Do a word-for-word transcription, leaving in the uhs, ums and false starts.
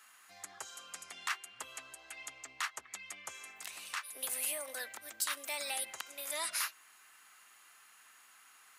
இந்த வீடியோ உங்களுக்கு பிடிச்சிருந்தா லைக் பண்ணுங்க.